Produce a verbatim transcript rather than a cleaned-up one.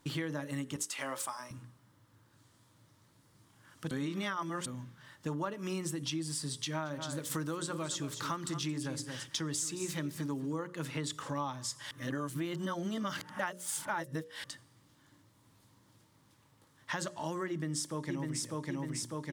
We hear that and it gets terrifying. But that what it means that Jesus is judge is that for those of us who have come to Jesus to receive him through the work of his cross, has already been spoken over, spoken over, spoken